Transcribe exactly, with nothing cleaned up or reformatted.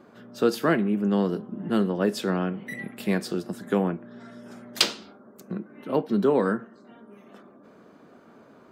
So it's running even though the, none of the lights are on. Cancel, there's nothing going. Open the door.